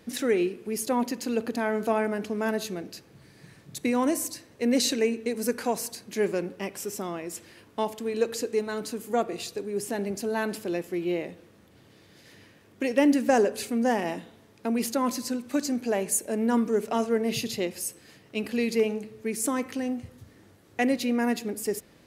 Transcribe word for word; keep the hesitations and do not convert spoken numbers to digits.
Three, we started to look at our environmental management. To be honest, initially it was a cost-driven exercise after we looked at the amount of rubbish that we were sending to landfill every year. But it then developed from there, and we started to put in place a number of other initiatives, including recycling, energy management systems,